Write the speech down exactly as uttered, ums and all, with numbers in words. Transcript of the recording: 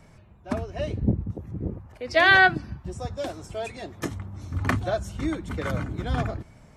That was, hey. Good job. Just like that. Let's try it again. That's huge, kiddo. You know how